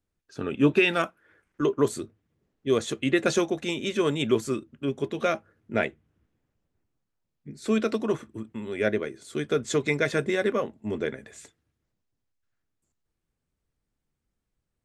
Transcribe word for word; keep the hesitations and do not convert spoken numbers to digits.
その余計なロ、ロス、要はしょ入れた証拠金以上にロスることがない。そういったところをふうんやればいいです。そういった証券会社でやれば問題ないです。